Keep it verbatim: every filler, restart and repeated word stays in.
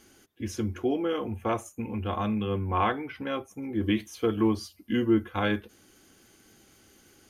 Die Symptome umfassten unter anderem Magenschmerzen, Gewichtsverlust, Übelkeit.